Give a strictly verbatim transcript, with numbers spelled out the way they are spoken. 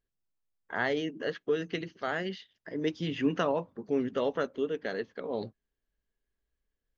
Aí das coisas que ele faz, aí meio que junta ó, conjunta a obra toda, cara, aí fica bom.